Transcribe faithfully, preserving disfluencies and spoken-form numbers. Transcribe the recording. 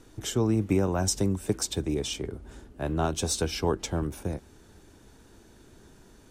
actually be a lasting fix to the issue, and not just a short-term fix.